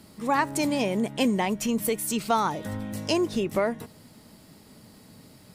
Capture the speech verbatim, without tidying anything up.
Grafton Inn in nineteen sixty-five. Innkeeper